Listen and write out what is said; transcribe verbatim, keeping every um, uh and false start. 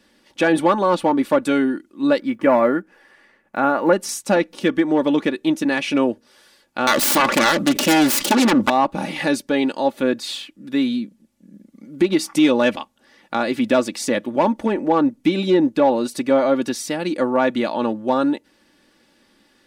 James, one last one before I do let you go. Uh, let's take a bit more of a look at international uh, soccer, because Kylian Mbappe has been offered the biggest deal ever, uh, if he does accept. one point one billion dollars to go over to Saudi Arabia on a one